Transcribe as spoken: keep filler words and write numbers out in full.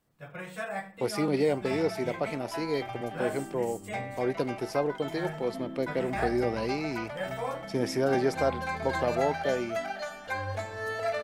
Pues sí, me llegan pedidos y la página sigue, como por ejemplo, ahorita mientras hablo contigo, pues me puede caer un pedido de ahí y sin necesidad de yo estar boca a boca y